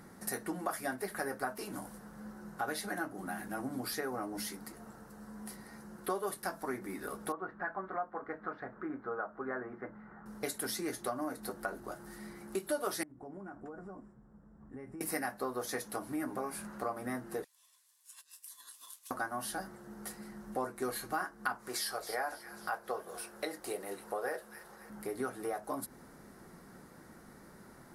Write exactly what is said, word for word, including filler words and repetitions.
tumba gigantesca de platino. A ver si ven alguna, en algún museo o en algún sitio. Todo está prohibido, todo está controlado porque estos espíritus de la oscuridad le dicen esto sí, esto no, esto tal cual. Y todos en común acuerdo le dicen a todos estos miembros prominentes Canosa, porque os va a pisotear a todos. Él tiene el poder que Dios le ha concedido.